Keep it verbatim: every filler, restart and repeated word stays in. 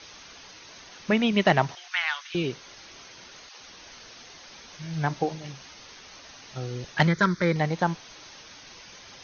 ไม่มีมีแต่น้ำพุแมวพี่น้ำพุเอออันนี้จำเป็นอันนี้จำ